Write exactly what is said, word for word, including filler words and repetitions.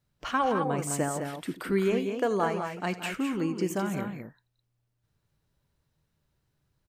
power myself to create the life I truly desire.